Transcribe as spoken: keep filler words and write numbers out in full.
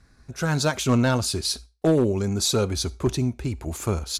and transactional analysis, all in the service of putting people first.